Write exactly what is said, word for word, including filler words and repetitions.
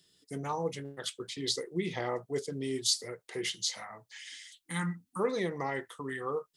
the knowledge and expertise that we have with the needs that patients have. And early in my career,